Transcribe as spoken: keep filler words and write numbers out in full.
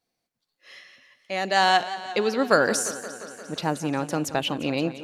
And uh, it was reverse, which has, you know, its own special meaning.